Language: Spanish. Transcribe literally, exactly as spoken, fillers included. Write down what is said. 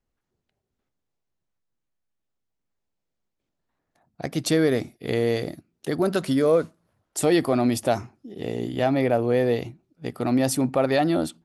Ah, qué chévere. Eh, te cuento que yo soy economista. Eh, ya me gradué de, de economía hace un par de años